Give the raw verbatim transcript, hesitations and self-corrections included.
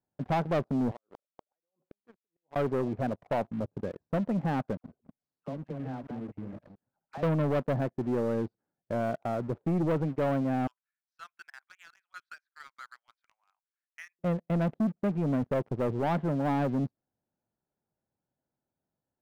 and talk about some new hardware. But I don't think it's the new hardware we had a problem with today. Something happened. Something happened with Unity. I don't know what the heck the deal is. Uh, uh, the feed wasn't going out. Something happened. You know, these websites screw up every once in a while. And, and, and I keep thinking to myself, because I was watching live, and